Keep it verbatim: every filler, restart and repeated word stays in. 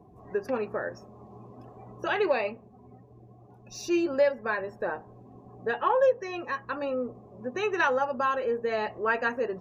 the twenty-first. So anyway, she lives by this stuff. The only thing, I, I mean, the thing that I love about it is that, like I said,